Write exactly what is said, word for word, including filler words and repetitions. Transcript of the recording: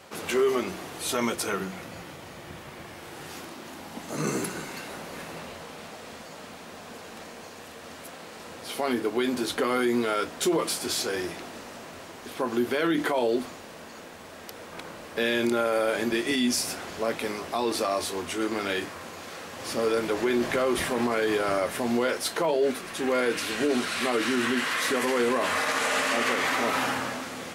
The German cemetery. It's funny, the wind is going uh, towards the sea. It's probably very cold in, uh, in the east, like in Alsace or Germany. So then the wind goes from a uh, from where it's cold to where it's warm. No, usually it's the other way around. Okay.